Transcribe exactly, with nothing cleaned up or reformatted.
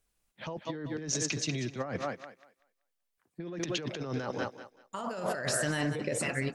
help your business continue to thrive? Who would like to jump in on that one? I'll go first, and then go Sandra.